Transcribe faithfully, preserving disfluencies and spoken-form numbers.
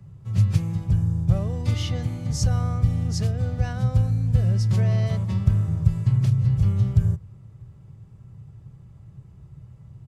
Ocean songs around us spread.